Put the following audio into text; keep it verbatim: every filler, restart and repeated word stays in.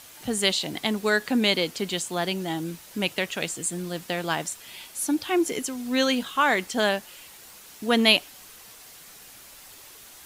position, and we're committed to just letting them make their choices and live their lives. Sometimes it's really hard to, when they